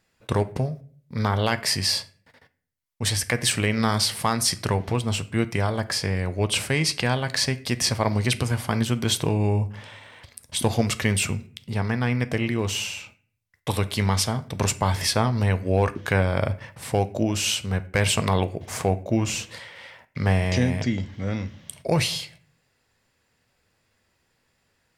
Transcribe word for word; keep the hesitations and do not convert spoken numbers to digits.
τρόπο να αλλάξεις. Ουσιαστικά τι σου λέει, ένας fancy τρόπος να σου πει ότι άλλαξε watch face και άλλαξε και τις εφαρμογές που θα εμφανίζονται στο, στο home screen σου. Για μένα είναι τελείως, το δοκίμασα, το προσπάθησα με work focus, με personal focus, με... Και τι, δεν... Όχι.